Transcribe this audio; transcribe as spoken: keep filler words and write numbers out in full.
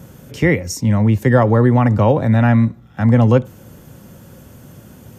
curious. You know, we figure out where we want to go, and then I'm I'm going to look